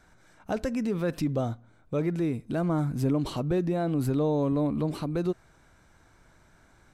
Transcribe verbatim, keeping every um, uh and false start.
אל תגידי וטי בא, ואגיד לי, למה? זה לא מכבד יענו, זה לא, לא, לא מכבד אותי.